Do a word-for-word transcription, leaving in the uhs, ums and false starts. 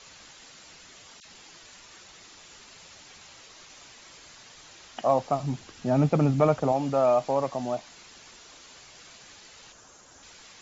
اه فاهم. يعني انت بالنسبه لك العمده هو رقم واحد.